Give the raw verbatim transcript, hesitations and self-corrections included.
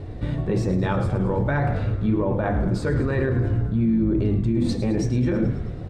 They say, now it's time to roll back. You roll back with the circulator, you induce anesthesia,